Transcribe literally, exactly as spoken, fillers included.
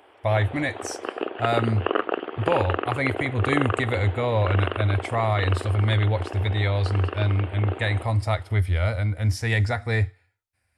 five minutes. Um, but I think if people do give it a go and a, and a try and stuff, and maybe watch the videos and, and, and get in contact with you and, and see exactly